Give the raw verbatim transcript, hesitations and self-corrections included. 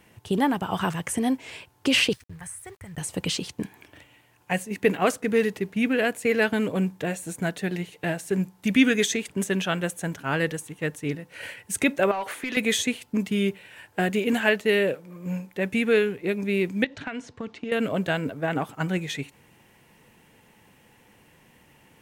Kindern, aber auch Erwachsenen, Geschichten. Was sind denn das für Geschichten? Also ich bin ausgebildete Bibelerzählerin und das ist natürlich, äh, sind, die Bibelgeschichten sind schon das Zentrale, das ich erzähle. Es gibt aber auch viele Geschichten, die äh, die Inhalte der Bibel irgendwie mittransportieren und dann werden auch andere Geschichten.